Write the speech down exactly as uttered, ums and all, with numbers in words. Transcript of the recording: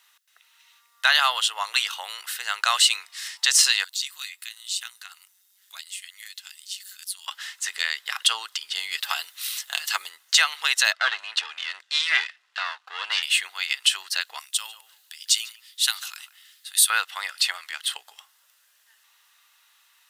大家好，我是王力宏，非常高兴这次有机会跟香港管弦乐团一起合作，这个亚洲顶尖乐团，呃，他们将会在二零零九年一月到国内巡回演出，在广州、北京、上海，所以所有的朋友千万不要错过。